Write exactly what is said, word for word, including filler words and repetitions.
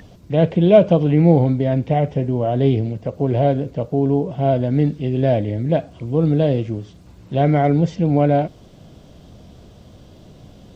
لكن لا تظلموهم بأن تعتدوا عليهم وتقول هذا تقولوا هذا من إذلالهم، لا، الظلم لا يجوز لا مع المسلم ولا